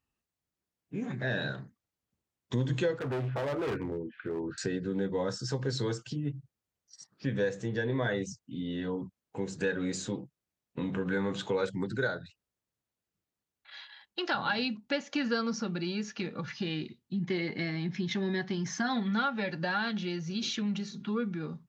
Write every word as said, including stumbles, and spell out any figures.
É, tudo que eu acabei de falar mesmo. O que eu sei do negócio são pessoas que se vestem de animais. E eu considero isso um problema psicológico muito grave. Então, aí pesquisando sobre isso, que eu fiquei, inte- é, enfim, chamou minha atenção, na verdade, existe um distúrbio